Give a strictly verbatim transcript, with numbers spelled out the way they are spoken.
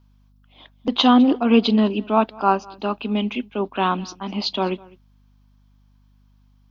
The channel originally broadcast documentary programs and historical documentaries.